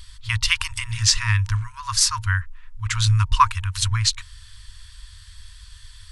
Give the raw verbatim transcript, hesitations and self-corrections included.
He had taken in his hand the roll of silver which was in the pocket of his waistcoat.